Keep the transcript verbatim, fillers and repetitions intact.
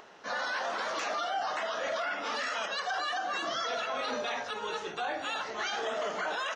Going back towards the boat.